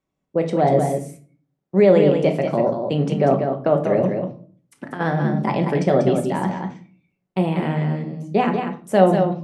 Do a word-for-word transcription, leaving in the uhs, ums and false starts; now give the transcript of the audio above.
which was really, really difficult, difficult thing to go, go, go through, through. Um, that infertility, infertility stuff. stuff. And yeah, yeah. So, so